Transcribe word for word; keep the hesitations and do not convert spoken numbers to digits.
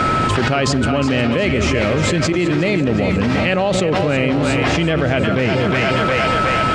for Tyson's one-man Vegas show, since he didn't name the woman, and also claims she never had the baby.